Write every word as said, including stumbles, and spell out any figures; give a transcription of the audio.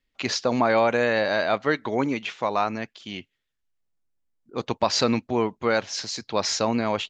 questão maior é a vergonha de falar, né, que eu tô passando por, por essa situação, né? Eu acho